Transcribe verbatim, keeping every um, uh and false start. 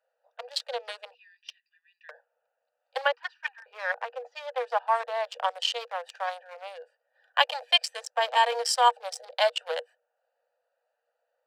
I'm just going to move in here and check my render. In my test render here, I can see that there's a hard edge on the shape I was trying to remove. I can fix this by adding a softness and edge width.